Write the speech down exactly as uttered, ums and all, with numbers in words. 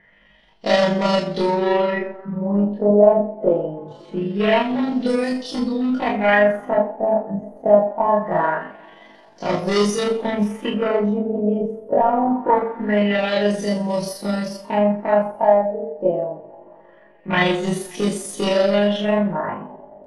É uma dor muito latente e é uma dor que nunca vai se apagar. Talvez eu consiga administrar um pouco melhor as emoções com o passar do tempo, mas esquecê-la jamais.